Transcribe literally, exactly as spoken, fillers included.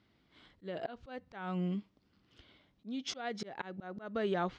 le eƒe ta ŋu. Ŋutsua dze agbagba be yeaƒo